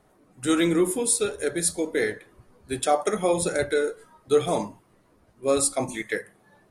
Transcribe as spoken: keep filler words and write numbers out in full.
During Rufus' episcopate, the chapter house at Durham was completed.